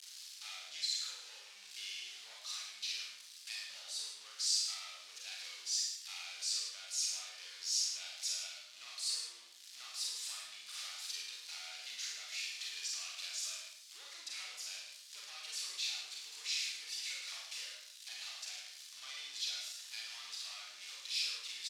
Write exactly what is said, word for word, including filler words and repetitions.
uh, used to co-own a rock climbing gym and also works uh, with Echoes. Uh, so that's why there's that uh, not so not so finely crafted uh, introduction to this podcast. Like, welcome to Health Med, the podcast where we chat with people who are shaping the future of healthcare and health tech. My name is Jeff, and on this pod we hope to share with you